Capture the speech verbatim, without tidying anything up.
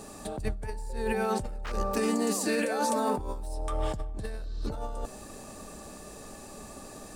Тебе серьезно, хоть ты не серьезно вовсе.